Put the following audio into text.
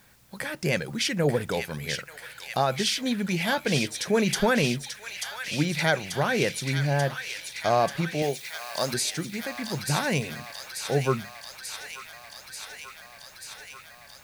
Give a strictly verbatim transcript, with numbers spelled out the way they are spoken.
Well, God damn it. We should know where to go from here. Uh, this shouldn't even be happening. It's twenty twenty. We've had riots. We've had uh, people on the street. We've had people dying over